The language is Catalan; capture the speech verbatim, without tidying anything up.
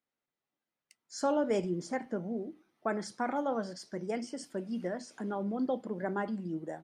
Sol haver-hi un cert tabú quan es parla de les experiències fallides en el món del programari lliure.